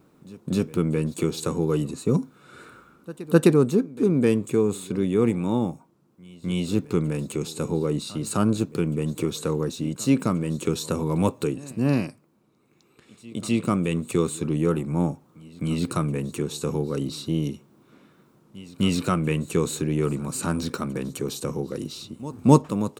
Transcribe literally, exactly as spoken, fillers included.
じゅっぷん勉強した方がいいですよ。だけどじゅっぷん勉強するよりもにじゅっぷん勉強した方がいいし、さんじゅっぷん勉強した方がいいし、いちじかん勉強した方がもっといいですね。いちじかん勉強するよりもにじかん勉強した方がいいし、にじかん勉強するよりもさんじかん勉強した方がいいし、もっともっと